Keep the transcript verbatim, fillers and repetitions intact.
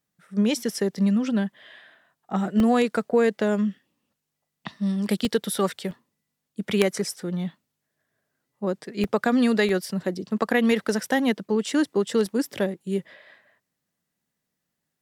в месяц, и это не нужно, но и какое-то, какие-то тусовки и приятельствования. Вот. И пока мне удается находить. Ну, по крайней мере, в Казахстане это получилось, получилось быстро, и